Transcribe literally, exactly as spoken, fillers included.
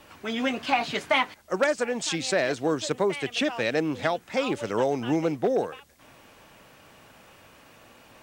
when you wouldn't cash your stamp. Residents, she says, were supposed to chip in and help pay for their own room and board.